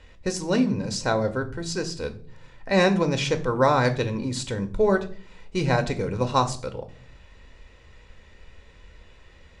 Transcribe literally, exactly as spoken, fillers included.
His lameness, however, persisted, and when the ship arrived at an eastern port, he had to go to the hospital.